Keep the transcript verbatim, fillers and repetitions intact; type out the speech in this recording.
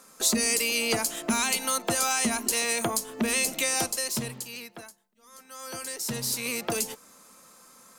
Sería, ay, no te vayas lejos, ven, quédate cerquita, yo no lo necesito y